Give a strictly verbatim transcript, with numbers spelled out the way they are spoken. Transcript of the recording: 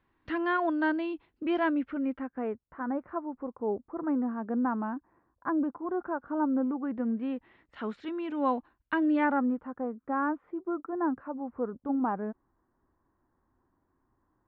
नोंथाङा अन्नानै बेरामिफोरनि थाखाय थानाय खाबुफोरखौ फोरमायनो हागोन नामा? आं बेखौ रोखा खालामनो लुगैदों दि सावस्रि मिरुआव आंनि आरामनि थाखाय गासैबो गोनां खाबुफोर दंमारो।